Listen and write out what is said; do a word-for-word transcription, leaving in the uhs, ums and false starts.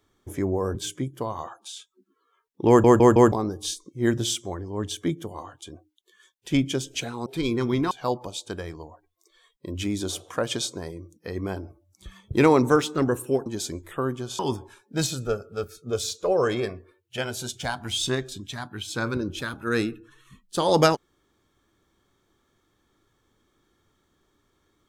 A few words, speak to our hearts. Lord, Lord, Lord, Lord, one that's here this morning, Lord, speak to our hearts and teach us, challenge, and we know, help us today, Lord. In Jesus' precious name, amen. You know, in verse number four, just encourage us. Oh, this is the, the, the story in Genesis chapter six and chapter seven and chapter eight. It's all about